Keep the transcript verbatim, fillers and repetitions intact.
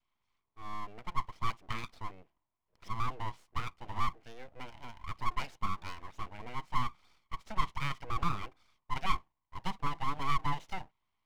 Um, we could have to start batching Columbus back to the rock. Do you mean after a baseball game or something? I mean, it's, uh, it's too much to ask in my mind. But again, at this point, they only have those two.